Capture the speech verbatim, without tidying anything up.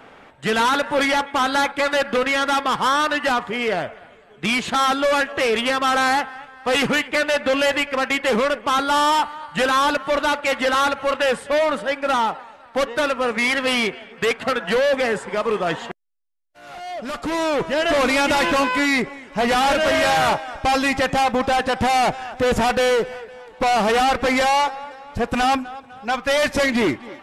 जलालपुरिया पाला कहते दुनिया का महान जाफी है। दीशा आलोवाल ढेरिया वाला है पई हुई कहते दुल्ले की कबड्डी ते हुण पाला जलालपुर का के जलालपुर के सोहण सिंह दा पुत्तर बलवीर भी देखण योग है इस गभरू दा। लखू ढोलियां दा चौंकी हजार रुपया पाली चट्ठा बूटा चट्ठा ते साडे हजार रुपया सतनाम नवतेज सिंह जी।